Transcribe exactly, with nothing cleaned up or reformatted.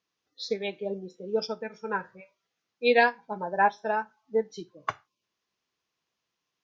Se ve que el misterioso personaje era la madrastra del chico.